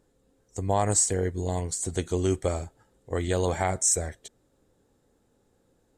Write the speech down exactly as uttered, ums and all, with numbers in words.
The monastery belongs to the Gelupa or Yellow Hat sect.